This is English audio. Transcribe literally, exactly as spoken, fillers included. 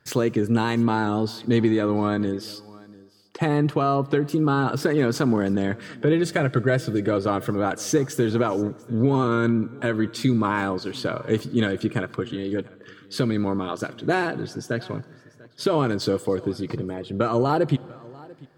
This lake is nine miles. Maybe the other one is ten, twelve, thirteen miles, you know, somewhere in there. But it just kind of progressively goes on from about six. There's about one every two miles or so. If, you know, if you kind of push, you know, you go so many more miles after that. There's this next one. So on and so forth, as you can imagine. But a lot of people